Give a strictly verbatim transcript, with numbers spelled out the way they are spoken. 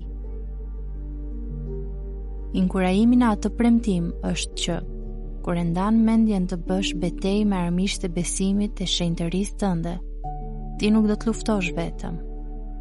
Inkurajimi në atë premtim është që, kur e ndan mendjen të bësh betejë me armiqtë e besimit e shenjtërisë tënde, ti nuk do të luftosh vetëm.